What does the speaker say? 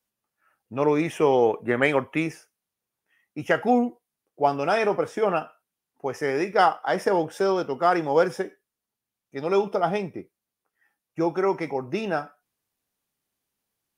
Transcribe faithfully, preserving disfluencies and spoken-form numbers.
no lo hizo Jermaine Ortiz. Y Shakur, cuando nadie lo presiona, pues se dedica a ese boxeo de tocar y moverse que no le gusta a la gente. Yo creo que Cordina